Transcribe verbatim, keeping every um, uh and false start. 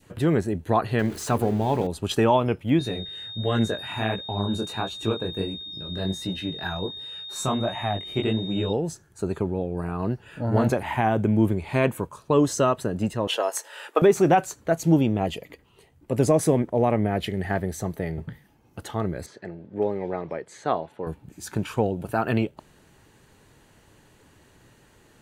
doing is they brought him several models, which they all ended up using. Ones that had arms attached to it that they you know, then C G'd out. Some that had hidden wheels so they could roll around. Uh-huh. Ones that had the moving head for close-ups and detail shots. But basically, that's that's movie magic. But there's also a lot of magic in having something autonomous and rolling around by itself, or is controlled without any